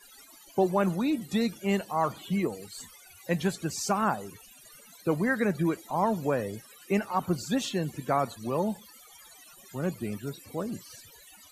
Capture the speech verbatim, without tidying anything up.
But when we dig in our heels and just decide that we're going to do it our way in opposition to God's will, we're in a dangerous place.